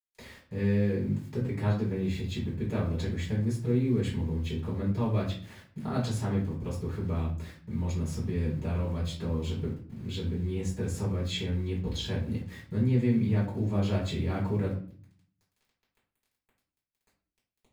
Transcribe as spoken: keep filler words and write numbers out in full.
Wtedy każdy będzie się Ciebie pytał, dlaczego się tak wystroiłeś, mogą Cię komentować, no, a czasami po prostu chyba można sobie darować to, żeby, żeby nie stresować się niepotrzebnie. No nie wiem, jak uważacie, ja akurat